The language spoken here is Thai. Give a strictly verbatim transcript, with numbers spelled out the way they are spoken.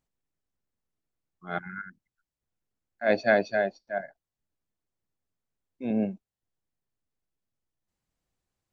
อ่าใช่ใช่ใช่ใช่อืม